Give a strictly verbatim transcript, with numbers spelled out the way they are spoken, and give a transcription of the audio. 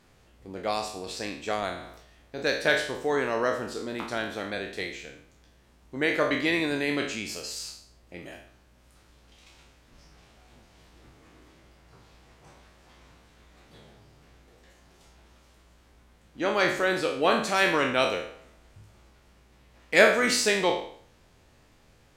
from the Gospel of Saint John. Got that text before you, and I'll reference it many times in our meditation. We make our beginning in the name of Jesus. Amen. You know, my friends, at one time or another, every single